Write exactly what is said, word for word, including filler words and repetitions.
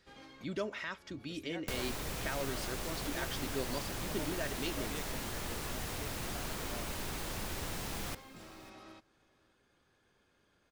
You don't have to be in a calorie surplus to actually build muscle. You can do that in maintenance.